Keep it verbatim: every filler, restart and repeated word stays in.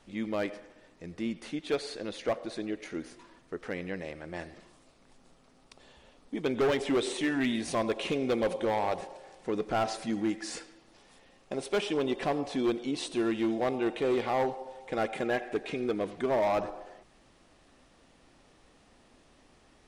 you might indeed teach us and instruct us in your truth. We pray in your name. Amen. We've been going through a series on the kingdom of God for the past few weeks. And especially when you come to an Easter, you wonder, okay, how can I connect the kingdom of God